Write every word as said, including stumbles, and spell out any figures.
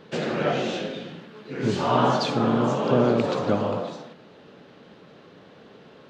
whose hearts were not loyal to God,